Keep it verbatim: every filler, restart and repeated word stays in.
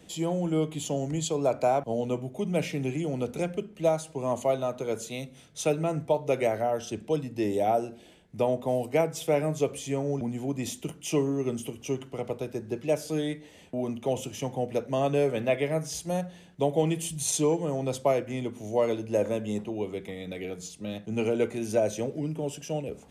Là, qui sont mis sur la table. On a beaucoup de machinerie, on a très peu de place pour en faire l'entretien. Seulement une porte de garage, c'est pas l'idéal. Donc, on regarde différentes options au niveau des structures, une structure qui pourrait peut-être être déplacée ou une construction complètement neuve, un agrandissement. Donc, on étudie ça, mais on espère bien là, pouvoir aller de l'avant bientôt avec un agrandissement, une relocalisation ou une construction neuve.